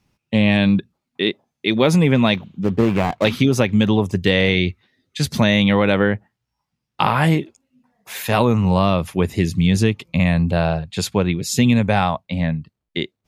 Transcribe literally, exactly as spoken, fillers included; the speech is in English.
and it it wasn't even like the big guy. Like he was like middle of the day, just playing or whatever. I fell in love with his music and uh, just what he was singing about, and it